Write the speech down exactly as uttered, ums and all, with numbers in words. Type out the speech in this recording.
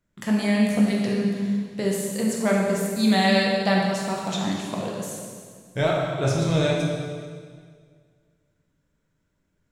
Kanälen von LinkedIn bis Instagram bis E-Mail dein Postfach wahrscheinlich voll ist. Ja, das müssen wir